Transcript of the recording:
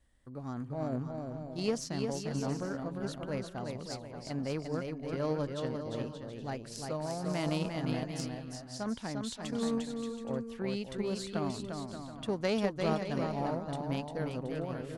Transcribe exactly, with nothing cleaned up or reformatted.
Gone home, he assembled a number of his playfellows, and they worked diligently, like so many ants, sometimes two or three to a stone, till they had brought them all to make their little wharf.